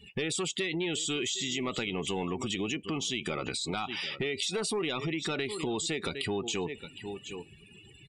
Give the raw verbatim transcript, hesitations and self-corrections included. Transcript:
えー、そしてニュースしちじまたぎのゾーンろくじごじゅっぷん過ぎからですが、えー、岸田総理アフリカ歴訪成果強調。